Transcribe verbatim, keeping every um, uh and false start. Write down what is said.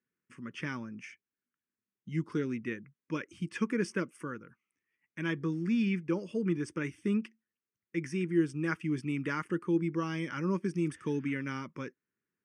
from a challenge. You clearly did. But he took it a step further. And I believe, don't hold me to this, but I think Xavier's nephew was named after Kobe Bryant. I don't know if his name's Kobe or not, but